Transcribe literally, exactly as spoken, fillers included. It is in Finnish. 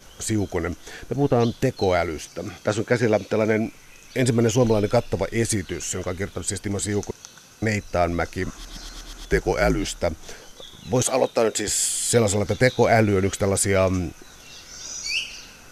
Siukonen. Me puhutaan tekoälystä. Tässä on käsillä tällainen ensimmäinen suomalainen kattava esitys, jonka on kirjoittanut siis Timo Siukonen Meittaanmäki tekoälystä. Voisi aloittaa nyt siis sellaisella, että tekoäly on yksi tällaisia